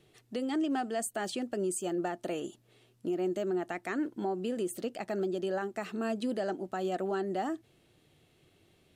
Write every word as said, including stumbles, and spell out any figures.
dengan lima belas stasiun pengisian baterai. Nirente mengatakan mobil listrik akan menjadi langkah maju dalam upaya Rwanda